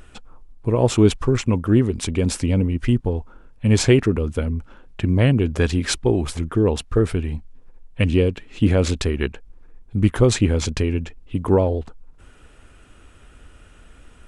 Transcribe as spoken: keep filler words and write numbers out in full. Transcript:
but also his personal grievance against the enemy people and his hatred of them demanded that he expose the girl's perfidy. And yet he hesitated, and because he hesitated, he growled.